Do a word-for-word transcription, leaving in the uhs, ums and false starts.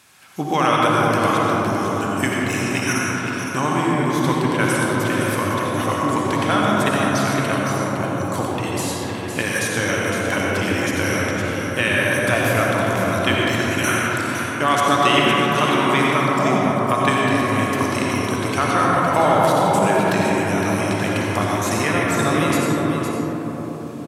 Och bara den här debatten om utdelningar. Nu har vi ju stått i pressen att flera företag har återkallat sina ansökan om korttidsstöd, permitteringsstöd, därför att de har fått utdelningar. Ja, alternativet hade de vetat om att utdelningen inte var tillåtet. Det kanske har varit avstånd för utdelningen. De har helt enkelt balanserat sina vinster.